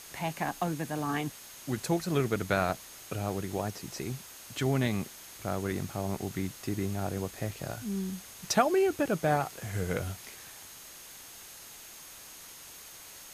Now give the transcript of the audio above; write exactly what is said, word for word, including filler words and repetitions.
Packer over the line. We've talked a little bit about Rawiri Waititi. Joining Rawiri in Parliament will be Debbie Ngarewa-Packer. Mm. Tell me a bit about her.